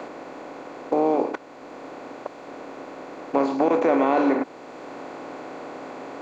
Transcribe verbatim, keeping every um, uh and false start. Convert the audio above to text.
مظبوط يا معلم.